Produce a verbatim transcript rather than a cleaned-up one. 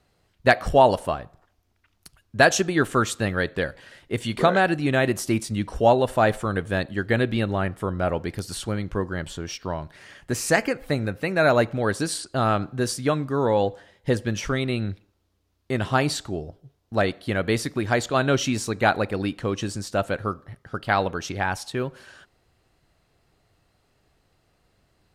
that qualified. That should be your first thing right there. If you come right. out of the United States and you qualify for an event, you're going to be in line for a medal because the swimming program's so strong. The second thing, the thing that I like more is this um, this young girl has been training in high school, like, you know, basically high school. I know she's like got like elite coaches and stuff at her her caliber. She has to.